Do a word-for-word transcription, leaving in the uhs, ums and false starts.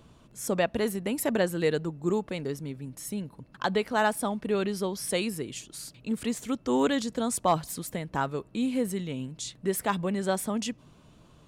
Sob a presidência brasileira do grupo em dois mil e vinte e cinco, a declaração priorizou seis eixos: infraestrutura de transporte sustentável e resiliente, descarbonização de